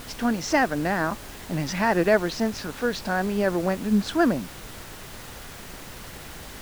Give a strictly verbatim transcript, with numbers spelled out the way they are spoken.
He's twenty-seven now, and has had it ever since the first time he ever went in swimming.